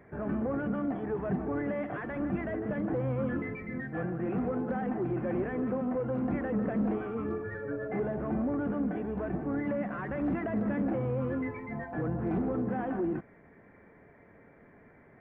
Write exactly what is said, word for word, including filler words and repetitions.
முழுதும் இருவர்க்குள்ளே அடங்கிட கண்டேன் ஒன்றில் ஒன்றாய் உயிர்கள் இரண்டும் ஒதுங்கிட கண்டேன் உலகம் முழுதும் இருவர்க்குள்ளே அடங்கிட கண்டேன் ஒன்றில் ஒன்றாய் உயிர்